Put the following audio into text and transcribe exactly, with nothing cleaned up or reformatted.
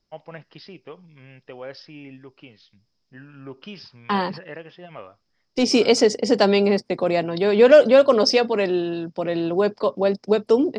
vamos a poner exquisito, mm, te voy a decir Lukism. Lukism, Ah, ¿era era que se llamaba? sí, sí, ese, es- ese también es este coreano. Yo, yo, lo, yo lo conocía por el, por el web, web, webtoon,